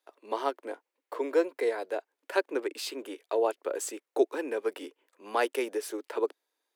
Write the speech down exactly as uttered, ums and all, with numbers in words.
ꯃꯍꯥꯛꯅ ꯈꯨꯡꯒꯪ ꯀꯌꯥꯗ ꯊꯛꯅꯕ ꯏꯁꯤꯡꯒꯤ ꯑꯋꯥꯠꯄ ꯑꯁꯤ ꯀꯣꯛꯍꯟꯅꯕꯒꯤ ꯃꯥꯏꯀꯩꯗꯁꯨ ꯊꯕꯛ